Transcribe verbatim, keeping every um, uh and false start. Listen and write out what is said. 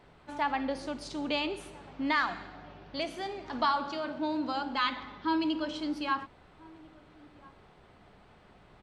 have understood, students. Now listen about your homework, that how many questions you have